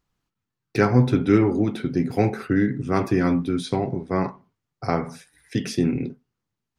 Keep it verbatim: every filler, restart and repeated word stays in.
quarante-deux route des Grands Crus, vingt et un, deux cent vingt à Fixines